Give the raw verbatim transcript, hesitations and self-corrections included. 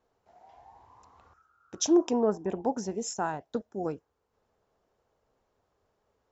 почему кино sberbox зависает тупой